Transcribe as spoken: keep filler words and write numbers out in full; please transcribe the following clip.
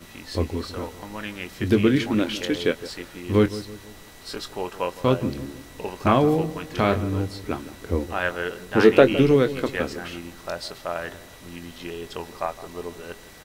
pogórko. Gdy byliśmy na szczycie, pod nim małą, czarną plamkę, może tak dużą jak kapelusz.